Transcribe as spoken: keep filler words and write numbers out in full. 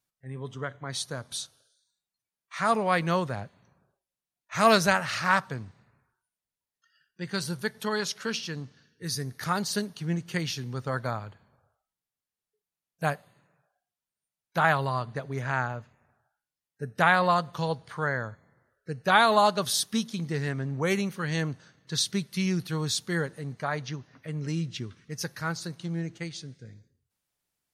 and He will direct my steps. How do I know that? How does that happen? Because the victorious Christian is in constant communication with our God. That dialogue that we have, the dialogue called prayer, the dialogue of speaking to Him and waiting for Him to speak to you through His Spirit and guide you and lead you. It's a constant communication thing.